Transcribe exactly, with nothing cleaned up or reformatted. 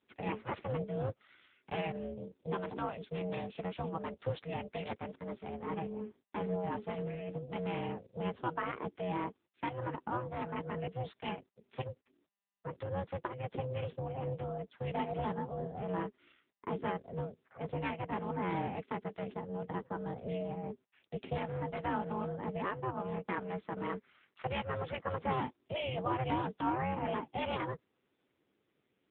ja, fra stået noget. Øhm, når man står i sådan en uh, situation, hvor man pludselig er en del af danskernes uh, hverdag. Altså, også, uh, men, uh, men jeg tror bare, at det er fandme, man er ung, at man lidt skal tænke, at du er nødt til bare at tænke lidt smule, inden du tweeter et eller andet ud, eller, altså, nu, jeg tænker ikke, at der er nogen af X-Factor-deltagerne nu, der er kommet i, uh, i klemmen, men det er der jo nogle af de andre unge gamle, som er, fordi at man måske kommer til at, øh, hvor er det lavet en story, eller et eller andet.